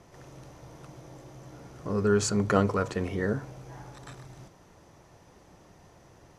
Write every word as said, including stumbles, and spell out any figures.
Although there is some gunk left in here.